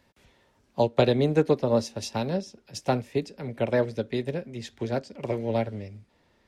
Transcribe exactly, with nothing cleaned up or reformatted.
El parament de totes les façanes estan fets amb carreus de pedra disposats regularment.